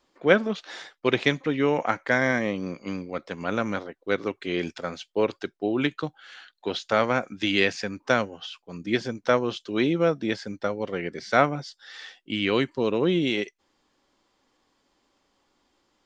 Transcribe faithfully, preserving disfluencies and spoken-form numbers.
Recuerdos, por ejemplo, yo acá en en Guatemala me recuerdo que el transporte público costaba diez centavos. Con diez centavos tú ibas, diez centavos regresabas, y hoy por hoy